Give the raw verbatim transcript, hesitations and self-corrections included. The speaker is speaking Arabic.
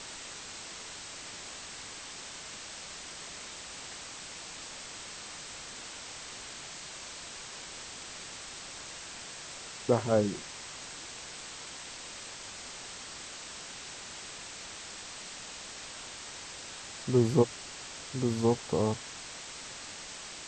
ده حقيقي. بالظبط. بالظبط اه.